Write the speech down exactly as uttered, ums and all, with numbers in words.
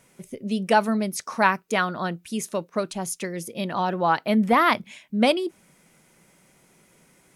the government's crackdown on peaceful protesters in Ottawa, and that many